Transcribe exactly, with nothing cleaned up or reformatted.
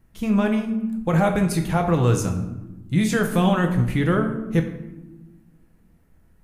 King Money, what happened to capitalism? Use your phone or computer, hit